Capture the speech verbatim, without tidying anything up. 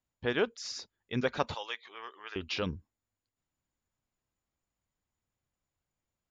periods in the Catholic religion.